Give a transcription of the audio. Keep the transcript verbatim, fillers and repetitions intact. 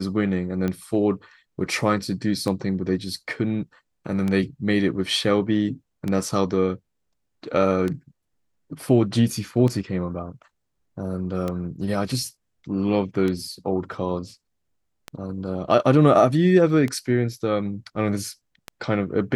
was winning, and then Ford were trying to do something, but they just couldn't. And then they made it with Shelby, and that's how the uh Ford G T forty came about. And um, yeah, I just love those old cars. And uh, I I don't know, have you ever experienced um I don't know this kind of a